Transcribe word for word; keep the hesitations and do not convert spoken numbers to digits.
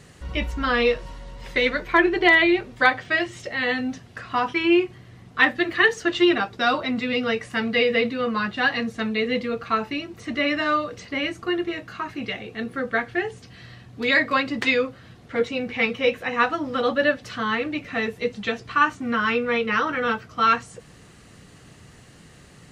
It's my favorite part of the day, breakfast and coffee. I've been kind of switching it up though and doing like some days I do a matcha and some days I do a coffee. Today though, today is going to be a coffee day, and for breakfast we are going to do protein pancakes. I have a little bit of time because it's just past nine right now and I don't have class